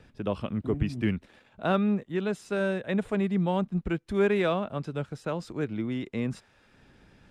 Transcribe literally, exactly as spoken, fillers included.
so daar gaan inkopies mm. doen. Um, julle is uh, einde van hierdie maand in Pretoria, ons het nou gesels oor Louis en